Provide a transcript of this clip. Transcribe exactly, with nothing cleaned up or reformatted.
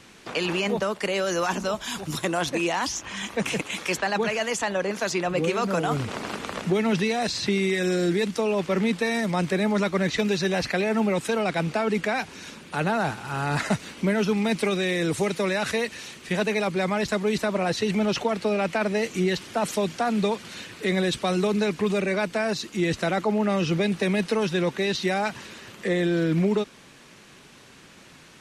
El viento, creo, Eduardo, buenos días, que, que está en la playa de San Lorenzo, si no me bueno, equivoco, ¿no? Bueno. Buenos días, si el viento lo permite, mantenemos la conexión desde la escalera número cero, la Cantábrica, a nada, a menos de un metro del fuerte oleaje. Fíjate que la pleamar está prevista para las seis menos cuarto de la tarde y está azotando en el espaldón del Club de Regatas y estará como unos veinte metros de lo que es ya el muro